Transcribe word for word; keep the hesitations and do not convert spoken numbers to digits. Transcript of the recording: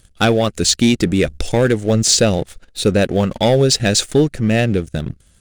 I want the ski to be a part of oneself, so that one always has full command of them.